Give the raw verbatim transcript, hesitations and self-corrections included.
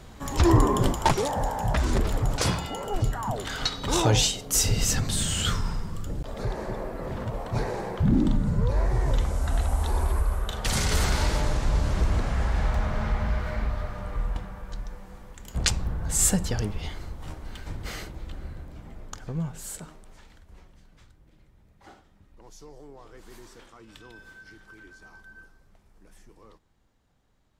Oh, j'y étais, ça me saoule. Ça t'y arrivé. Vraiment ça. Quand Sauron a révélé sa trahison, j'ai pris les armes. La fureur.